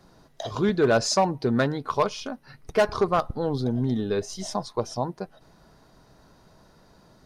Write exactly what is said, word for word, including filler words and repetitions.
Rue de la Sente Manicroche, quatre-vingt-onze mille six cent soixante